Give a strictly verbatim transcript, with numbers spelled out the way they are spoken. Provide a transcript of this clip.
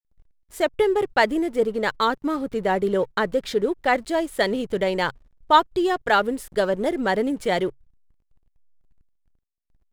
September పదిన జరిగిన ఆత్మాహుతి దాడిలో అధ్యక్షుడు కర్జాయ్ సన్నిహితుడైన పాక్టియా ప్రావిన్స్ గవర్నర్ మరణించారు.